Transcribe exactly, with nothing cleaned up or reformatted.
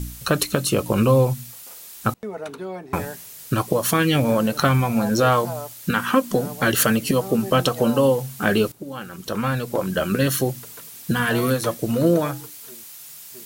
katikati ya kondoo na, na kuwafanya waone kama mwenzao, na hapo alifanikiwa kumpata kondoo aliyekuwa anamtamani kwa muda mrefu na aliweza kumuua